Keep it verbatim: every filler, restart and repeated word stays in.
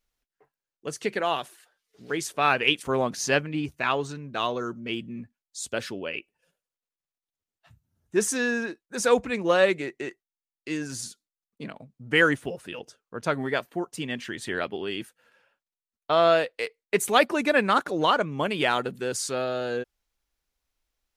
let's kick it off. Race five, eight furlong, seventy thousand dollars maiden special weight. This is this opening leg it, it is, you know, very full field. We're talking, we got fourteen entries here, I believe. Uh, it, it's likely going to knock a lot of money out of this, uh,